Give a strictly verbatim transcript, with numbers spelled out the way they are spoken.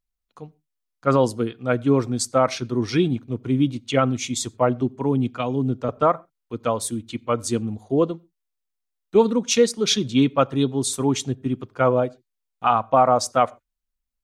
Казалось бы, надежный старший дружинник, но при виде тянущейся по льду прони колонны татар пытался уйти подземным ходом. То вдруг часть лошадей потребовалось срочно переподковать, а пара оставшихся